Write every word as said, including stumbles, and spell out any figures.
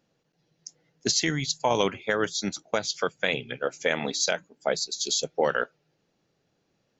The series followed Harrison's quest for fame and her family's sacrifices to support her.